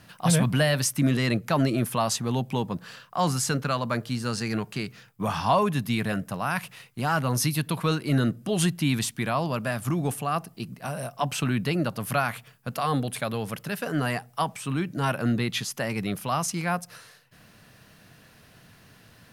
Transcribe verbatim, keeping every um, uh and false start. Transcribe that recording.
Als nee. we blijven stimuleren, kan die inflatie wel oplopen. Als de centrale bankiers dan zeggen, oké, okay, we houden die rente laag, ja, dan zit je toch wel in een positieve spiraal, waarbij vroeg of laat ik uh, absoluut denk dat de vraag het aanbod gaat overtreffen en dat je absoluut naar een beetje stijgende inflatie gaat.